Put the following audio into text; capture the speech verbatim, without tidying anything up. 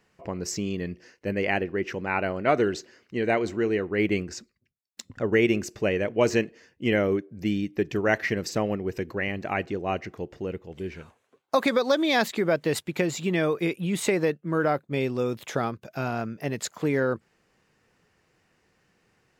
on the scene, and then they added Rachel Maddow and others. You know, that was really a ratings a ratings play. That wasn't, you know, the the direction of someone with a grand ideological political vision. Okay, but let me ask you about this, because, you know, it, you say that Murdoch may loathe Trump, um, and it's clear